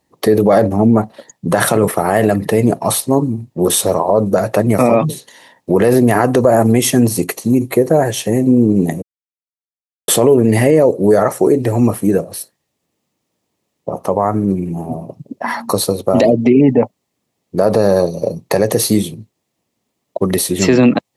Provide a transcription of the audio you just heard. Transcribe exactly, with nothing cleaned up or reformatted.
ابتدوا بقى إن هما دخلوا في عالم تاني أصلا وصراعات بقى تانية اه. خالص، ولازم يعدوا بقى ميشنز كتير كده عشان يوصلوا للنهاية ويعرفوا إيه اللي هما فيه ده أصلا. فطبعا آه، قصص ده بقى. قد ايه ده؟ لا ده تلاتة سيزون، كل سيزون سيزون